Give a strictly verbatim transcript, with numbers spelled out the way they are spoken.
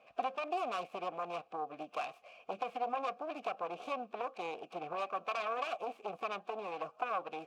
Pero también hay ceremonias públicas. Esta ceremonia pública, por ejemplo, que, que les voy a contar ahora, es en San Antonio de los Pobres.